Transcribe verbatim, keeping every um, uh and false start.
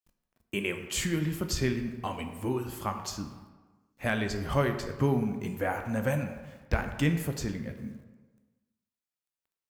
En eventyrlig fortælling om en våd fremtid. Her læser vi højt af bogen En verden af vand, der er en genfortælling af den